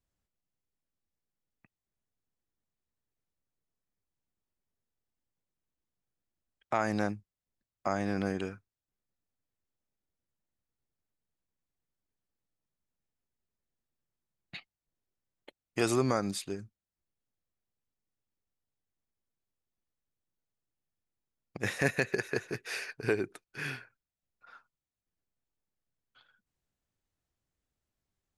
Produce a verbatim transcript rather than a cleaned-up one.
Aynen. Aynen öyle. Yazılım mühendisliği. Evet.